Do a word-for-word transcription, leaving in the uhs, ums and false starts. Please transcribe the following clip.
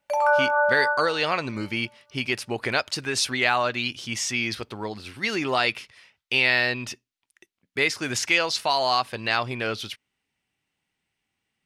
He very early on in the movie, he gets woken up to this reality. He sees what the world is really like, and basically the scales fall off, and now he knows what's